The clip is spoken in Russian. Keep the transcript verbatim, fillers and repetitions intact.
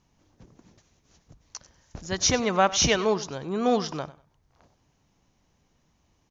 Зачем мне вообще нужно? Не нужно.